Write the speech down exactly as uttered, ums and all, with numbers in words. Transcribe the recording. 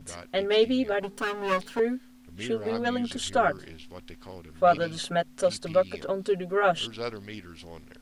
And maybe by the time we are through, she'll be willing to start. Father De Smet tossed the bucket onto the grass. There's other meters on there.